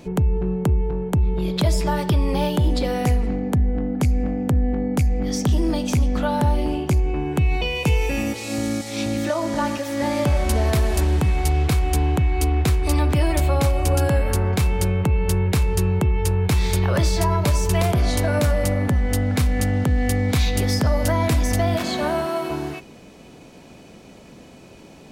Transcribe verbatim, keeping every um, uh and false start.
You're just like an angel. Your skin makes me cry. You float like a feather in a beautiful world. I wish I was special. You're so very special.